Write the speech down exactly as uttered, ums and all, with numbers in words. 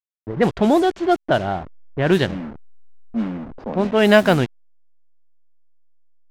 でも友達だったら、やるじゃない。うん。うん、そうね、本当に仲のいい